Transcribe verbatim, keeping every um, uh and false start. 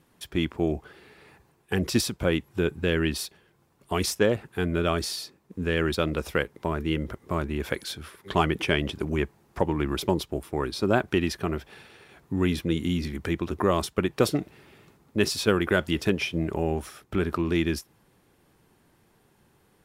people anticipate that there is ice there and that ice there is under threat by the imp- by the effects of climate change that we're probably responsible for it. So that bit is kind of reasonably easy for people to grasp, but it doesn't necessarily grab the attention of political leaders